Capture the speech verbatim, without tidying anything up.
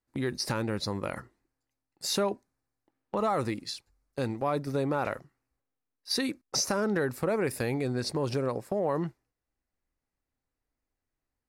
weird standards on there. So, what are these, and why do they matter? See, standard for everything in its most general form